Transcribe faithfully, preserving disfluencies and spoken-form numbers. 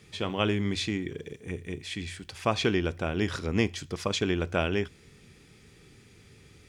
שאמרה לי מישהי, שהיא שותפה שלי לתהליך, רנית, שותפה שלי לתהליך.